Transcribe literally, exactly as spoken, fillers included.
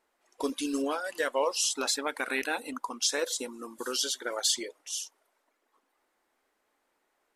Continuà llavors la seva carrera en concerts i amb nombroses gravacions.